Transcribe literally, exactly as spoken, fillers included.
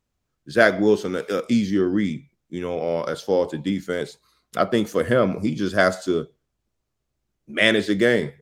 Zach Wilson an easier read, you know, uh, as far as the defense. I think for him, he just has to manage the game.